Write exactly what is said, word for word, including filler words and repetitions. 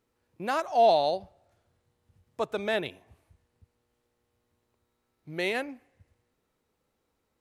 Not all, but the many. Man,